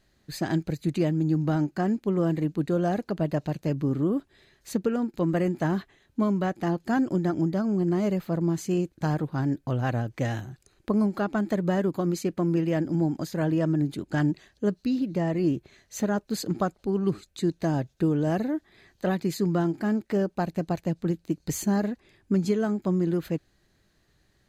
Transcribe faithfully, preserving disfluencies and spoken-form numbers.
Perusahaan perjudian menyumbangkan puluhan ribu dolar kepada Partai Buruh sebelum pemerintah membatalkan undang-undang mengenai reformasi taruhan olahraga. Pengungkapan terbaru Komisi Pemilihan Umum Australia menunjukkan lebih dari seratus empat puluh juta dolar telah disumbangkan ke partai-partai politik besar menjelang pemilu federal.